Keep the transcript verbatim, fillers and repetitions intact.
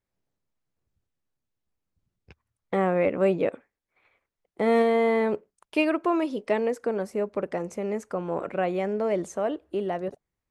A ver, voy yo. Em, ¿qué grupo mexicano es conocido por canciones como Rayando el Sol y Labios?